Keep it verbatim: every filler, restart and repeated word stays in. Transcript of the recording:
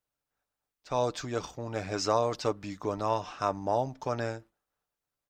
تا توی خون هزار تا بیگناه حمام کنه